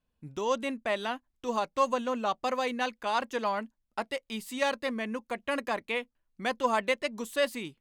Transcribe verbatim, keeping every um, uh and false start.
ਦੋ ਦਿਨ ਪਹਿਲਾਂ ਤੁਹਾਤੋ ਵੱਲੋਂ ਲਾਪਰਵਾਹੀ ਨਾਲ ਕਾਰ ਚਲਾਉਣ ਅਤੇ ਈ ਸੀ ਆਰ 'ਤੇ ਮੈਨੂੰ ਕੱਟਣ ਕਰਕੇ ਮੈਂ ਤੁਹਾਡੇ 'ਤੇ ਗੁੱਸੇ ਸੀ।